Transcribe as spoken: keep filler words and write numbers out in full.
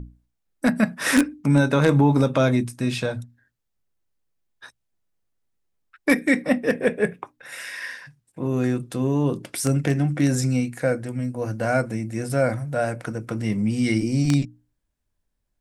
Comendo até o reboco da parede, deixar. Pô, eu tô, tô precisando perder um pezinho aí, cara. Deu uma engordada aí desde a da época da pandemia aí.